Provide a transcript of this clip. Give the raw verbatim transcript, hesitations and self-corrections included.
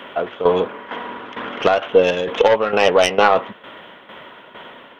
Also, plus uh, it's overnight right now.